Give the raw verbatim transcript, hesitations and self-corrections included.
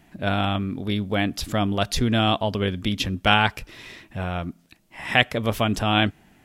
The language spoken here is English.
Um, we went from La Tuna all the way to the beach and back. Um, heck of a fun time.